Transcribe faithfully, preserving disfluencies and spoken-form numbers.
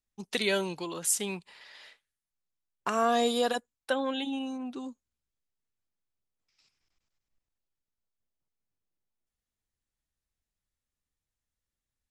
um triângulo assim. Ai, era tão lindo.